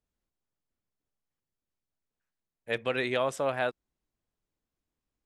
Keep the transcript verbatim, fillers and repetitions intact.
Eh, But he also has